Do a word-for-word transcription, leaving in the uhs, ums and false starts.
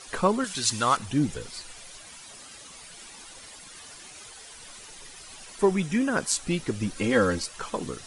Color does not do this. For we do not speak of the air as color,